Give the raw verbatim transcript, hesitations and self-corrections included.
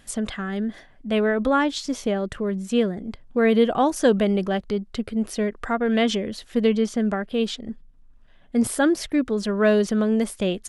some time, they were obliged to sail towards Zealand, where it had also been neglected to concert proper measures for their disembarkation, and some scruples arose among the states